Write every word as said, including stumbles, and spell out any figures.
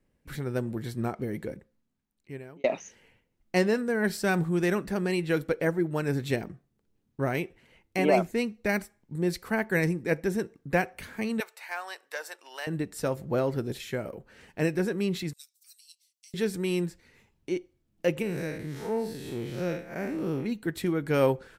percent of them were just not very good, you know? Yes. And then there are some who they don't tell many jokes, but every one is a gem, right? And yeah. I think that's Miz Cracker, and I think that doesn't, that kind of talent doesn't lend itself well to the show. And it doesn't mean she's not funny. It just means, it again, a week or two ago,